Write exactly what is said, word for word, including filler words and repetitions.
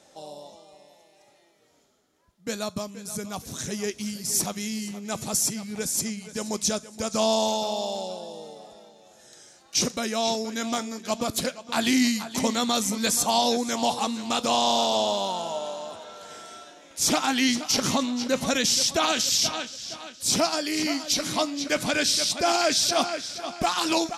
به لبم ز نفخه عیسوی نفسی رسید مجددا که بیان منقبت علی کنم از لسان محمدا. چه علی که خوانده فرشتش، چه علی که خوانده فرشتش به علو